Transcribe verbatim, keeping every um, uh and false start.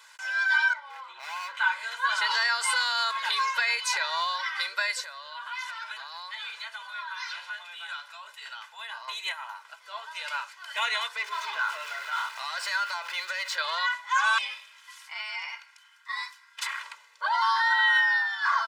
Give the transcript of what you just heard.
现在要射平飞球，平飞球。好。你要从后面拍，低了，高一点了。不会了，低一点好了。高一点了，高一点会飞出去的。可能啦。好，现在要打平飞球。